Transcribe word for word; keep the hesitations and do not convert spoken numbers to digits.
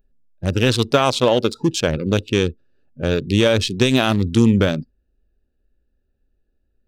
Het resultaat zal altijd goed zijn, omdat je uh, de juiste dingen aan het doen bent.